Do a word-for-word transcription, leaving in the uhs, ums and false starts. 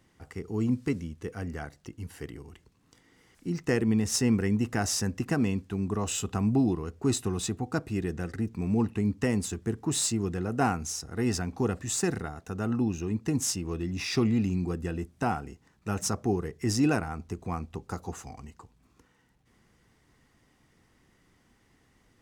o impedite agli arti inferiori. Il termine sembra indicasse anticamente un grosso tamburo e questo lo si può capire dal ritmo molto intenso e percussivo della danza, resa ancora più serrata dall'uso intensivo degli scioglilingua dialettali, dal sapore esilarante quanto cacofonico.